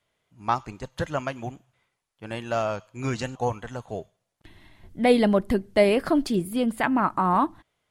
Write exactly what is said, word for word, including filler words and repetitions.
mang tính chất rất là manh mún, cho nên là người dân còn rất là khổ. Đây là một thực tế không chỉ riêng xã Mò Ó.